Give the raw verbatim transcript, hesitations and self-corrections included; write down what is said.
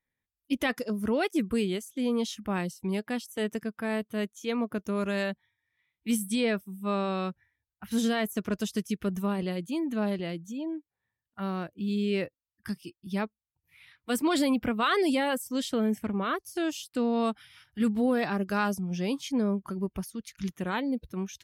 Итак, вроде бы, если я не ошибаюсь, мне кажется, это какая-то тема, которая везде в... обсуждается про то, что типа два или один, два или один. И как я... Возможно, я не права, но я слышала информацию, что любой оргазм у женщины, он как бы по сути клиторальный, потому что